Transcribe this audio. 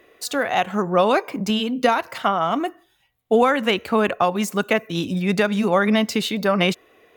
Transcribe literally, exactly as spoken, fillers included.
at heroic deed dot com, or they could always look at the U W organ and tissue donation